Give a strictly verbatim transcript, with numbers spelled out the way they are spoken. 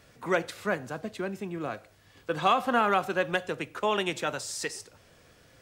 Great friends, I bet you anything you like. That half an hour after they've met, they'll be calling each other sister.